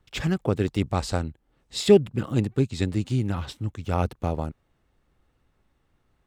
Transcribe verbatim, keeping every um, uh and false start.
چھنہٕ قۅدرتی باسان، سیود مےٚ ٲندۍ پٔکۍ زِندگی نہٕ آسنُک یاد پاوان۔